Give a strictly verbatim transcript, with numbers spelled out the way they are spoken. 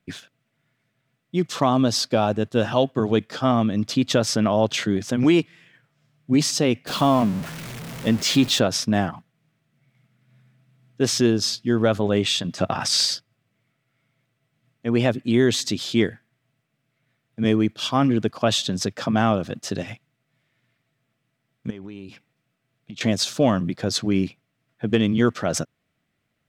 You promised, God, that the Helper would come and teach us in all truth. And we, we say, come and teach us now. This is your revelation to us. May we have ears to hear. And may we ponder the questions that come out of it today. May we be transformed because we have been in your presence.